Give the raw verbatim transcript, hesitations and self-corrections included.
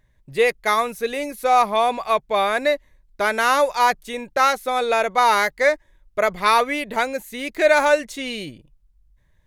जे काउंसलिंगसँ हम अपन तनाव आ चिंतासँ लड़बाक प्रभावी ढंग सीख रहल छी।